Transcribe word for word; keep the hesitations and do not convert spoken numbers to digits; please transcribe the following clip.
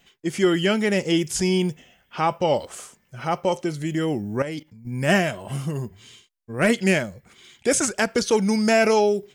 If you're younger than eighteen, hop off. Hop off this video right now. Right now. This is episode numero